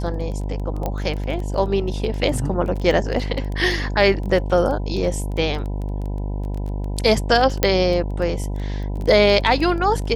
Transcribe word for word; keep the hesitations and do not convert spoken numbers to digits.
son este como jefes o mini jefes, uh-huh. como lo quieras ver. Hay de todo. Y este estos eh, pues eh, hay unos que